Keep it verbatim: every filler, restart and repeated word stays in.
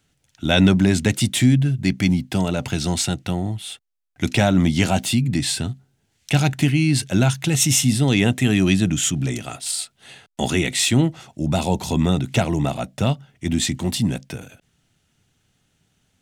La noblesse d'attitude des pénitents à la présence intense, le calme hiératique des saints, caractérisent l'art classicisant et intériorisé de Subleiras, en réaction au baroque romain de Carlo Maratta et de ses continuateurs.